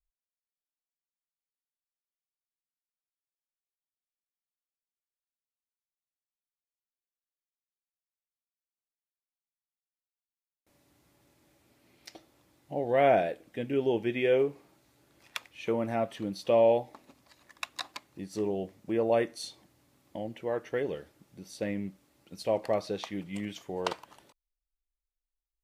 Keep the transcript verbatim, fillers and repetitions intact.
Alright, going to do a little video showing how to install these little wheel lights onto our trailer. The same install process you would use for